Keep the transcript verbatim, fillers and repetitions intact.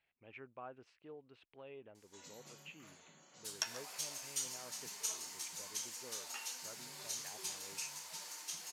Measured by the skill displayed and the result achieved, there is no campaign in our history which better deserves study and admiration.